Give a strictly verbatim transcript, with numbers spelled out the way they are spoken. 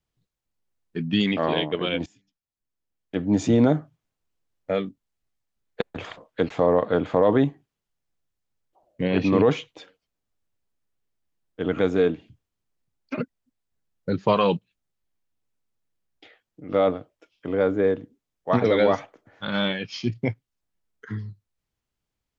اديني في اه ابن اجابات. ابن سينا، حلو. الفرا... الفارابي، ابن ماشي. رشد، الغزالي. الفارابي. غلط، الغزالي. واحدة الغاز. بواحدة. ماشي.